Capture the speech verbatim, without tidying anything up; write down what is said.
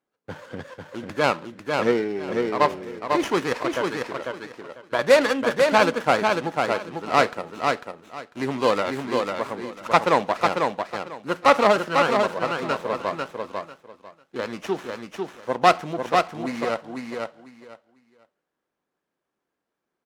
القدام القدام عرفت عرفت شوي زي حركات زي حركات زي كذا. بعدين عندك ثالث خايف ثالث خايف الايكون الايكون اللي هم ذولا اللي هم ذولا قتلهم قتلهم احيانا للقتل هذا الناس رضا يعني تشوف يعني تشوف ضربات مو ضربات ويا ويا